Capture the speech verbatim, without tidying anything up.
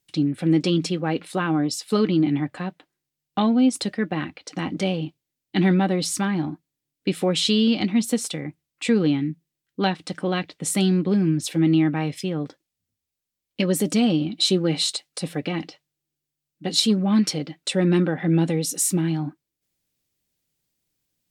from the dainty white flowers floating in her cup, always took her back to that day and her mother's smile before she and her sister, Trullian, left to collect the same blooms from a nearby field. It was a day she wished to forget, but she wanted to remember her mother's smile.